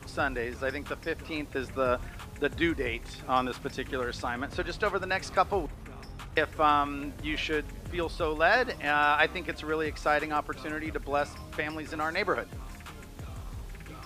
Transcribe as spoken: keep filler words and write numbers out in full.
Sundays. I think the fifteenth is the the due date on this particular assignment. So just over the next couple, if um, you should feel so led, uh, I think it's a really exciting opportunity to bless families in our neighborhood.